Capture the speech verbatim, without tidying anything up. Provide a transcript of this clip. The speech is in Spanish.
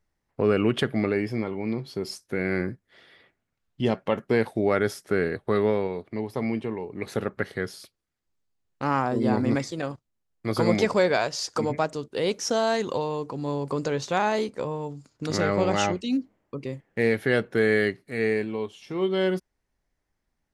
o de lucha, como le dicen algunos, este, y aparte de jugar este juego, me gustan mucho lo- los R P Gs. Ah, ya, No, me no, imagino. no sé ¿Cómo qué cómo. juegas? ¿Como Ujú. Path of Exile o como Counter-Strike o no sé, Ah, juegas wow. shooting? ¿O qué? Eh, fíjate, eh, los shooters.